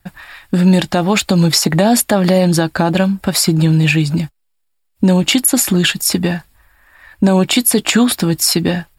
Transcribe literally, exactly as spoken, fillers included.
в мир того, что мы всегда оставляем за кадром повседневной жизни. Научиться слышать себя, научиться чувствовать себя,